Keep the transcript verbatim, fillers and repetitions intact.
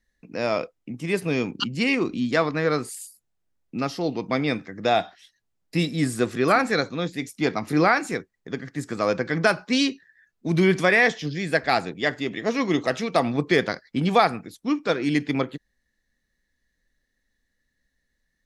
э, интересную идею, и я вот, наверное, нашел тот момент, когда ты из фрилансера становишься экспертом. Фрилансер, это, как ты сказал, это когда ты удовлетворяешь чужие заказы. Я к тебе прихожу и говорю, хочу там вот это. И неважно, ты скульптор или ты маркетолог.